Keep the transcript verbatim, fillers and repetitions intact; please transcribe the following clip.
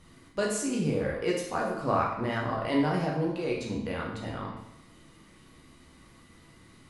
But see here, it's five o'clock now, and I have an engagement downtown.